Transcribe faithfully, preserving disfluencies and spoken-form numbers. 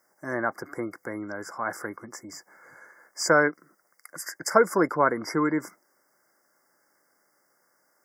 and then up to pink being those high frequencies. So it's hopefully quite intuitive.